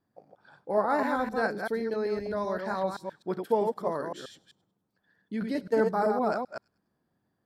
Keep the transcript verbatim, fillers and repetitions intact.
Or I have that three million dollar house with twelve cars. You get there by what?